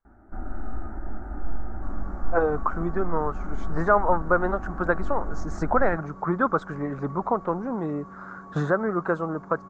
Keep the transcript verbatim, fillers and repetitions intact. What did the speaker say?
Euh, Cluedo, non. Je- je- déjà, en- bah, maintenant que tu me poses la question, c'est c'est quoi les règles du Cluedo? Parce que je l'ai je l'ai beaucoup entendu, mais j'ai jamais eu l'occasion de le pratiquer.